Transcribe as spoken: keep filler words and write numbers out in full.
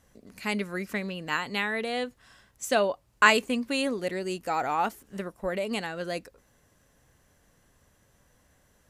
kind of reframing that narrative. So I think we literally got off the recording and I was like,